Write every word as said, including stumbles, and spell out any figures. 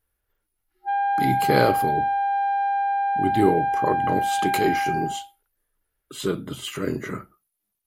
"Be careful with your prognostications," said the stranger.